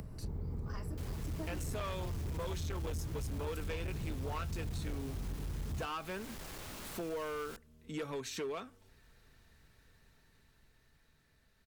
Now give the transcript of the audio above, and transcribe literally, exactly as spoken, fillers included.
And so Moshe was, was motivated. He wanted to daven for Yehoshua.